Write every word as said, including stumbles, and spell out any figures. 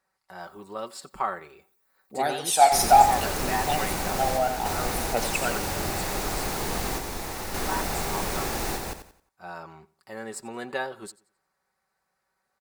uh, who loves to party. Why Denise, the shot stop? No one on Earth has tried. Um, and then there's Melinda, who's